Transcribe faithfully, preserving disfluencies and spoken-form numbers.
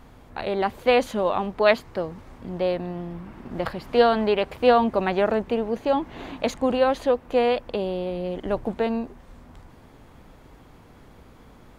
El acceso a un puesto de, de gestión, dirección, con mayor retribución, es curioso que eh, lo ocupen